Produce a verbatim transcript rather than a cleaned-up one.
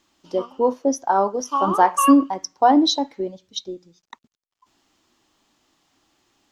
der Kurfürst August von Sachsen als polnischer König bestätigt.